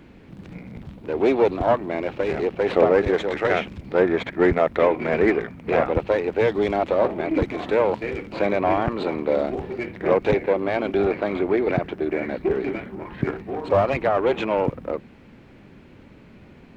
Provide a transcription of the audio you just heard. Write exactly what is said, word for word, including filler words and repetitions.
That we wouldn't augment if they yeah. if they so they just infiltration. They just agree not to augment either. Yeah, yeah, but if they if they agree not to augment, they can still send in arms and uh, rotate their men and do the things that we would have to do during that period. Sure. So I think our original uh,